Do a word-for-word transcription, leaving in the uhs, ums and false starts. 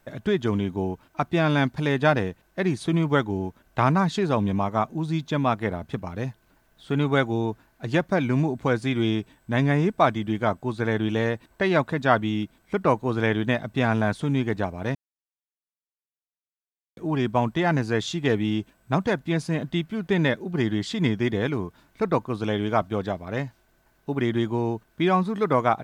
အတွေ့အကြုံတွေကိုအပြန်အလှန်ဖလှယ်ကြတဲ့အဲ့ဒီဆွေးနွေးပွဲကိုဒါနရှေ့ဆောင်မြန်မာကဦးစီးကျင်းပခဲ့တာဖြစ်ပါတယ်။ဆွေးနွေးပွဲကိုအရက်ဖက်လူမှုအဖွဲ့အစည်းတွေနိုင်ငံရေးပါတီတွေကကိုယ်စားလှယ်တွေလည်းတက်ရောက်ခဲ့ကြပြီးလွှတ်တော်ကိုယ်စားလှယ်တွေနဲ့အပြန်အလှန်ဆွေးနွေးခဲ့ကြပါတယ်။ဥပဒေပေါင်းone hundred twentyရှိခဲ့ပြီးနောက်ထပ်ပြင်ဆင်အတည်ပြုသင့်တဲ့ဥပဒေတွေရှိနေသေးတယ်လို့လွှတ်တော်ကိုယ်စားလှယ်တွေကပြောကြပါတယ်။ဥပဒေတွေကိုပြည်ထောင်စုလွှတ်တော်က